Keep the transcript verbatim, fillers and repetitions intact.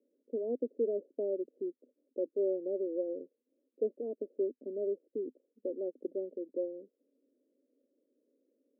till opposite I spied a cheek that bore another rose, just opposite another speech that like the drunkard goes.